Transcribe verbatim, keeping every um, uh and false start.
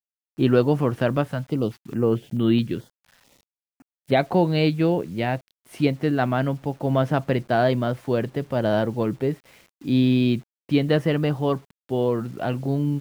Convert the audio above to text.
y luego forzar bastante los, los nudillos. Ya con ello ya sientes la mano un poco más apretada y más fuerte para dar golpes y tiende a ser mejor por algún